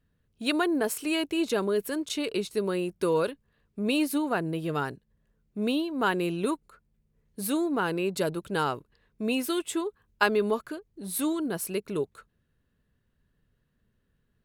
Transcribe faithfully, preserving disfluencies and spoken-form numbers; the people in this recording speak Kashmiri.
یِمن نسلِیٲتی جمٲژن چھِ اجتمٲعی طور میزو وننہٕ یِوان می معنی لوٗکھ زو معنی جدُک ناو میزو چھُ امہِ مۄکھٕ زو نسلٕکۍ لوٗکھ۔